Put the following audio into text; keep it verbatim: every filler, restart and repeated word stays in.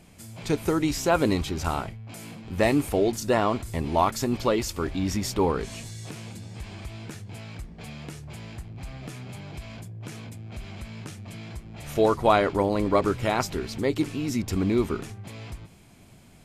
to thirty-seven inches high, then folds down and locks in place for easy storage. Four quiet rolling rubber casters make it easy to maneuver.